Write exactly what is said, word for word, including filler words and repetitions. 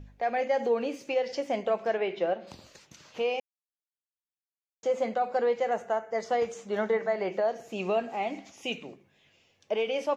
त्यामुळे त्या दोन्ही स्पिअर्सचे centre of curvature hey centre of curvature असतात. That's why it's denoted by letter C one and C to. Radius of